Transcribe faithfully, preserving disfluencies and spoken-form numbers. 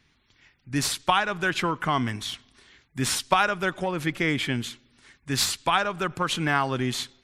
despite of their shortcomings, despite of their qualifications, despite of their personalities,